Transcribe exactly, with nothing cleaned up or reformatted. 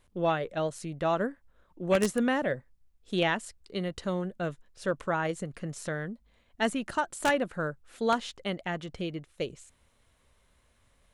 "Why, Elsie, daughter, what is the matter?" he asked in a tone of surprise and concern, as he caught sight of her flushed and agitated face.